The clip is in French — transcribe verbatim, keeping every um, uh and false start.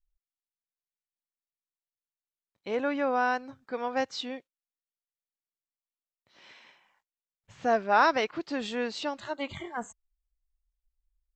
Hello Johan, comment vas-tu? Ça va? Bah écoute, je suis en train d'écrire un...